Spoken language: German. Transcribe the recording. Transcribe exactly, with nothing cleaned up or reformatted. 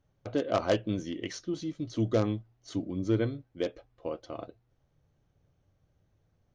erhalten Sie exklusiven Zugang zu unserem Webportal.